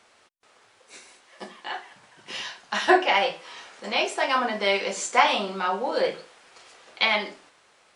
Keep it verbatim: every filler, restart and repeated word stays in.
Okay, the next thing I'm going to do is stain my wood. And